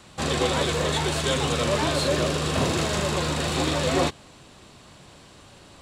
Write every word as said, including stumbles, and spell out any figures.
École de l'école spéciale, madame la